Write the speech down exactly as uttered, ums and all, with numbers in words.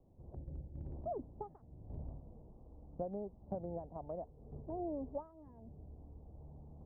แล้วนี่เธอมีงานทำไหมเนี่ยไม่มีว่างงาน